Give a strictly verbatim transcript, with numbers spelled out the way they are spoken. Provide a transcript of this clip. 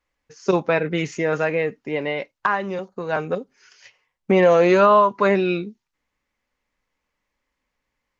súper viciosa que tiene años jugando. Mi novio, pues,